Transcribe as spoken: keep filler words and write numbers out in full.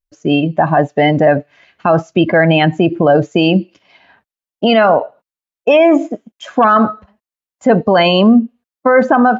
Pelosi, the husband of House Speaker Nancy Pelosi. You know, is Trump to blame for some of